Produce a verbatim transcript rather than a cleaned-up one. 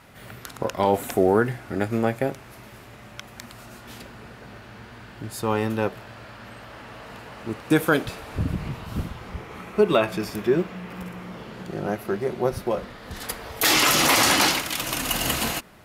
or all forward or nothing like that. And so I end up with different hood latches to do, and I forget what's what.